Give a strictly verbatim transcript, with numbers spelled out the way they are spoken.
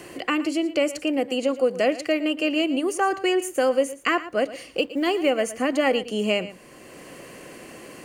Antigen test के नतीजों को दर्ज करने के लिए new south Wales service app पर एक नई व्यवस्था जारी की है।